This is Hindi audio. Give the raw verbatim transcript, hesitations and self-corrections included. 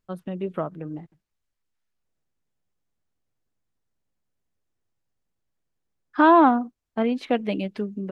उसमें भी प्रॉब्लम है। हाँ, अरेंज कर देंगे, तू